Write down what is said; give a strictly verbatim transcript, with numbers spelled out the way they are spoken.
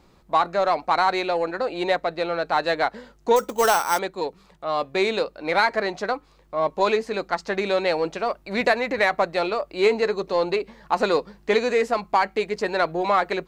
భార్గవరావు పరారీలో ఉండడం, ఈ నేపథ్యంలోనే తాజాగా కోర్టు కూడా ఆమెకు బెయిల్ నిరాకరించడం, పోలీసులు కస్టడీలోనే ఉంచడం, వీటన్నిటి నేపథ్యంలో ఏం జరుగుతోంది, అసలు తెలుగుదేశం పార్టీకి చెందిన భూమా అఖిల